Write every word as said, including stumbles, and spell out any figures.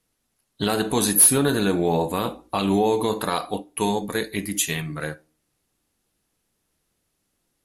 La deposizione delle uova ha luogo tra ottobre e dicembre.